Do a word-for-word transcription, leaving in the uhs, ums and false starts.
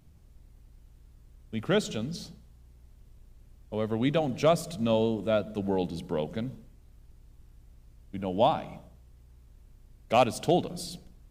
We Christians, however, we don't just know that the world is broken. We know why. God has told us.